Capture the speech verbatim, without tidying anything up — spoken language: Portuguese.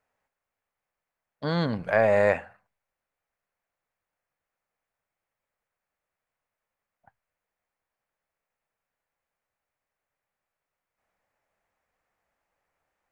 Hum, é.